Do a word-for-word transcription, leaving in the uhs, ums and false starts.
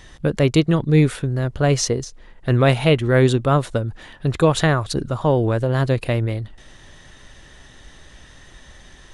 but they did not move from their places, and my head rose above them and got out at the hole where the ladder came in.